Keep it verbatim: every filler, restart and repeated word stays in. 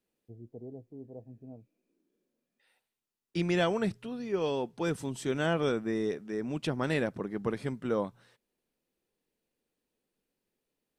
Necesitaría el estudio para funcionar. Y mira, un estudio puede funcionar de, de muchas maneras, porque por ejemplo,